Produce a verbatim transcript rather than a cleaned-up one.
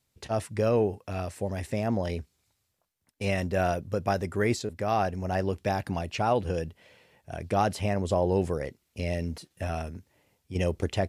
tough go uh, for my family. And uh, but by the grace of God, and when I look back in my childhood, uh, God's hand was all over it, and um, you know, protected